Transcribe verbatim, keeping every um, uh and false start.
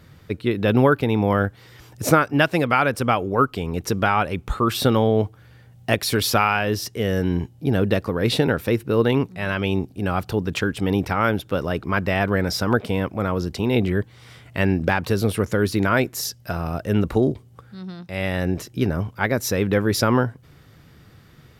Like it doesn't work anymore. It's not, nothing about it's about working. It's about a personal exercise in, you know, declaration or faith building. And I mean, you know, I've told the church many times, but like my dad ran a summer camp when I was a teenager, and baptisms were Thursday nights uh, in the pool. Mm-hmm. And, you know, I got saved every summer.